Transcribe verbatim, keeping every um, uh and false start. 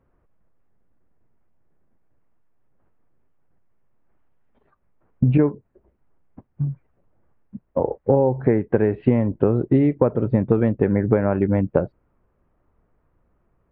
Yo, o- ok, trescientos y cuatrocientos veinte mil, bueno, alimentas.